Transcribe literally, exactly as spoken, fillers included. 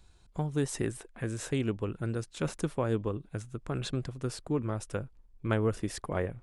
All this is as assailable and as justifiable as the punishment of the schoolmaster, my worthy squire.